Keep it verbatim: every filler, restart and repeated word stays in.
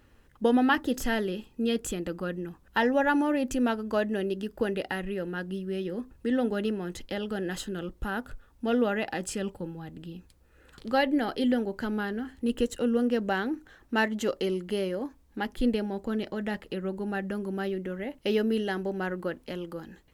Boma ma Kitale nie tiend godno. Alwora moriti mag godno nigi kuonde ariyo mag yueyo miluongo ni Mount Elgon National Park moluore achiel kuom wadgi. Godno iluongo kamano nikech oluonge bang' mar Jo-Elgeyo ma kinde moko ne odak e rogo madongo mayudore e yo milambo mar God Elgon.